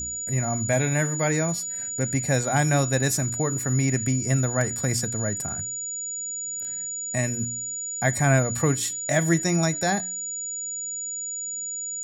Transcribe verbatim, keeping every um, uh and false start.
you know, I'm better than everybody else, but because I know that it's important for me to be in the right place at the right time. And I kind of approach everything like that.